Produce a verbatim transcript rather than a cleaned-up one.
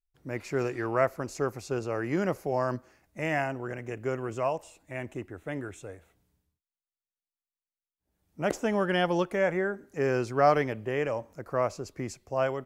Make sure that your reference surfaces are uniform, and we're going to get good results and keep your fingers safe. Next thing we're going to have a look at here is routing a dado across this piece of plywood.